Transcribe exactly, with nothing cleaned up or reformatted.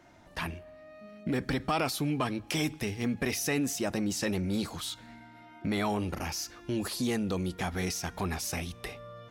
Tan, me preparas un banquete en presencia de mis enemigos. Me honras ungiendo mi cabeza con aceite.